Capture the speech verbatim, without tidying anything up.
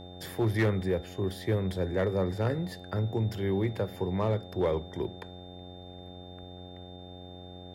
Les fusions i absorcions al llarg dels anys han contribuït a formar l'actual club.